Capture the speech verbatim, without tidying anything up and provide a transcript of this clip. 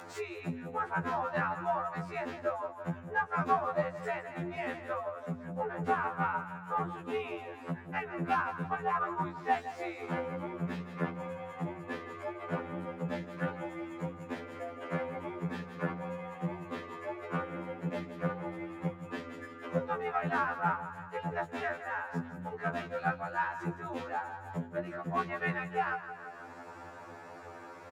Si guardando de amor me siento, náufrago de sentimientos. Una chava con sus jeans, en un gato bailaba muy sexy. Junto a mí bailaba, de lindas piernas, un cabello largo a la cintura. Me dijo, oye, ven acá.